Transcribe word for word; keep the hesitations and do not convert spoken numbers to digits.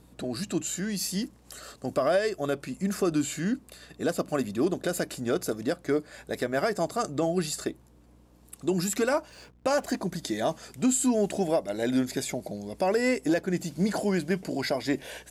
Donc juste au-dessus ici. Donc pareil, on appuie une fois dessus et là ça prend les vidéos. Donc là ça clignote, ça veut dire que la caméra est en train d'enregistrer. Donc jusque là, pas très compliqué. Hein. Dessous on trouvera bah, la notification qu'on va parler, la connectique micro U S B pour recharger